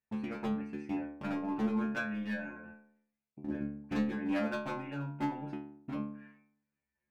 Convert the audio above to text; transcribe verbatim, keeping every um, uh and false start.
digamos, necesidad o de vuelta ella que venía de la familia un poco música, ¿no?